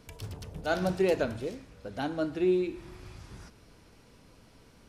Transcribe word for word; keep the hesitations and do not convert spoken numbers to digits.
प्रधानमंत्री आहेत आमचे. प्रधानमंत्री